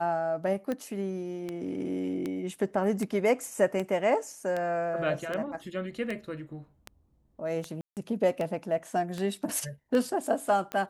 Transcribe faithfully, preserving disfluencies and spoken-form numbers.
Euh, ben écoute, je suis... je peux te parler du Québec si ça t'intéresse. Ah bah Euh, c'est la carrément, tu partie. viens du Québec toi du coup. Oui, j'ai vu du Québec avec l'accent que j'ai, je pense Ouais. que ça, ça s'entend.